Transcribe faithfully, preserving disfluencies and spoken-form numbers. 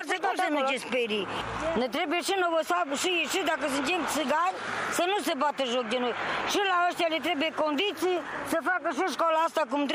Să tot să nu te sperii. Ne trebuie și nouă și ieși dacă suntem țigani să nu se bată joc de noi. Și la ăștia le trebuie condiții să facă și școala asta cum trebuie.